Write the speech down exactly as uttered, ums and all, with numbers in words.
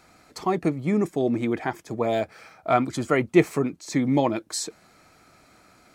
type of uniform he would have to wear, um, which is very different to monarchs.